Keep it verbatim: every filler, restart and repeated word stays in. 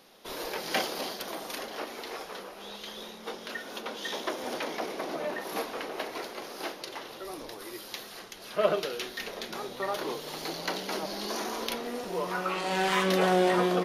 なんとなく。